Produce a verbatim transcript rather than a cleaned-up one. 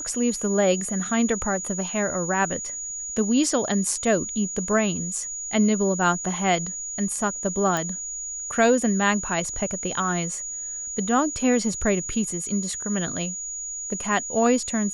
fox leaves the legs and hinder parts of a hare or rabbit. The weasel and stoat eat the brains, and nibble about the head, and suck the blood. Crows and magpies peck at the eyes. The dog tears his prey to pieces indiscriminately. The cat always turns